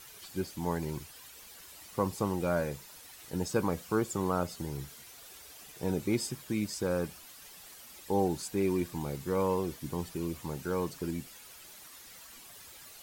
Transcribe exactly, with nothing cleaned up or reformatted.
this morning from some guy, and it said my first and last name, and it basically said, oh, stay away from my girl. If you don't stay away from my girl, it's gonna be